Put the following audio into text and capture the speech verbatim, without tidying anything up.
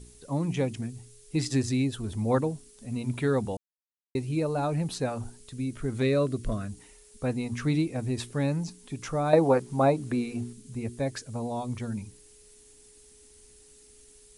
his own judgment, his disease was mortal and incurable, yet he allowed himself to be prevailed upon by the entreaty of his friends to try what might be the effects of a long journey.